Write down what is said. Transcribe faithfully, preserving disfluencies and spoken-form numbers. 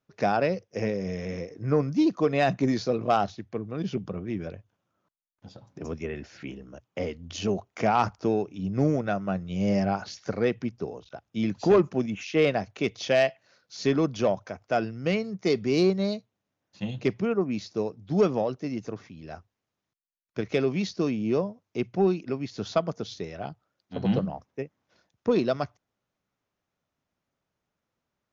cercare, eh, non dico neanche di salvarsi, perlomeno di sopravvivere. Esatto. Devo dire, il film è giocato in una maniera strepitosa. Il sì. colpo di scena che c'è se lo gioca talmente bene sì. che poi l'ho visto due volte dietro fila, perché l'ho visto io e poi l'ho visto sabato sera, sabato mm-hmm. notte, poi la mattina